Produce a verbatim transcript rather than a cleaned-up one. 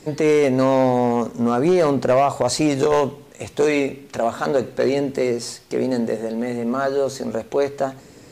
No, no había un trabajo así. Yo estoy trabajando expedientes que vienen desde el mes de mayo sin respuesta.